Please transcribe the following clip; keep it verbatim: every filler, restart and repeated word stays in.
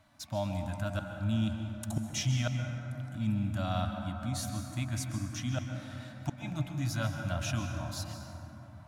spomni, da ta dan ni kupčija in da je bistvo tega sporočila pomembno tudi za naše odnose.